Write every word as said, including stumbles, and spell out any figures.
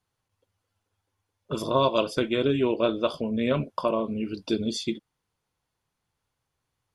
Dɣa ɣer taggara yuɣal d axunni ameqqran, ibedden i tili.